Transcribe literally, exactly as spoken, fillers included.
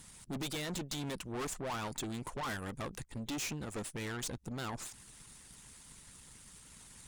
we began to deem it worthwhile to inquire about the condition of affairs at the mouth.